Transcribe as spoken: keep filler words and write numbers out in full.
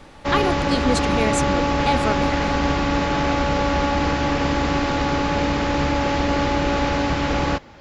I don't believe Mister Harrison would ever marry.